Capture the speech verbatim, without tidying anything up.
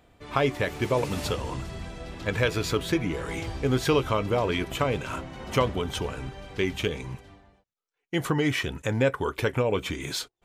high-tech development zone and has a subsidiary in the Silicon Valley of China, Zhongguancun, Beijing. Information and Network Technologies.